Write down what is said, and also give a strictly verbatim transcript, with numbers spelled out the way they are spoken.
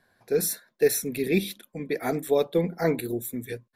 dessen Gericht um Beantwortung angerufen wird.